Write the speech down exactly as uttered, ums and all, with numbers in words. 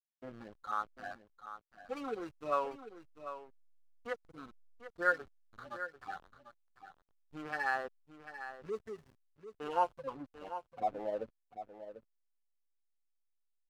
in contact. Anyway, though, very, very, he had, he had, this is, this is awesome, by the way, by the way.